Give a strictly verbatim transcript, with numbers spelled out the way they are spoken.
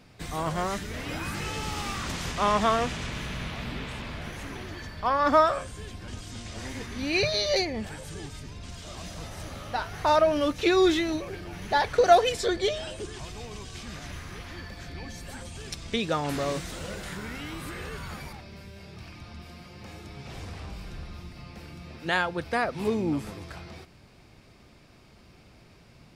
Uh-huh. Uh-huh. Uh-huh. Yeah. That Hado no Kyuju. That Kurohisugi. He gone, bro. Now with that move,